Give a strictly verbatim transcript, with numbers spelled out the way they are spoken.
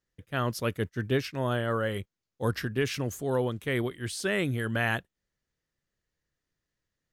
accounts like a traditional I R A or traditional four oh one k. What you're saying here, Matt,